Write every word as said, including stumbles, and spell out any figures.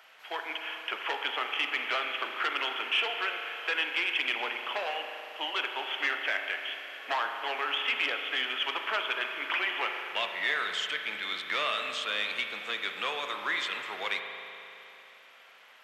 Important to focus on keeping guns from criminals and children than engaging in what he called political smear tactics. Mark Knoller, C B S News, with the president in Cleveland. LaPierre is sticking to his guns, saying he can think of no other reason for what he...